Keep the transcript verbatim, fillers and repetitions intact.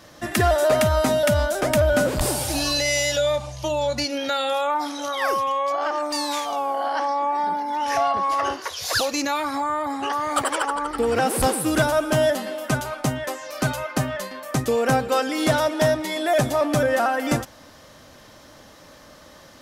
ले लो पुदीना पुदीना तोरा ससुरा में तोरा गलिया में मिले हम आई।